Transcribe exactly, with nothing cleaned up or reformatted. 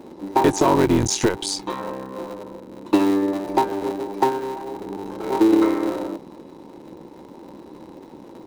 It's already in strips.